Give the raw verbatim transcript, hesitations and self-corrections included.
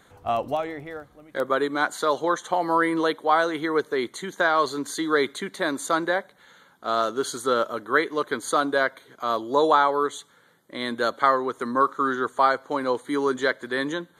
Uh, while you're here, let me... Hey everybody, Matt Sell, Horst Hall Marine, Lake Wylie, here with a two thousand Sea Ray two ten sun deck. Uh, this is a, a great looking sun deck, uh, low hours, and uh, powered with the Mercruiser five point oh fuel injected engine.